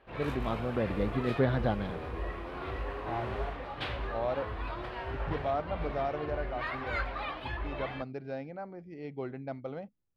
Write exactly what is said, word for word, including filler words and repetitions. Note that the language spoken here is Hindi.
मेरे दिमाग में बैठ गया कि मेरे को यहाँ जाना है। और इसके बाद ना बाजार वगैरह काफी है, क्योंकि जब मंदिर जाएंगे ना हम एक गोल्डन टेम्पल में,